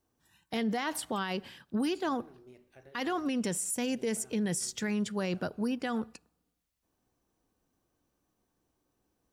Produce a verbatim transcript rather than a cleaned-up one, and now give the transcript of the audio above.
And that's why we don't, I don't mean to say this in a strange way, but we don't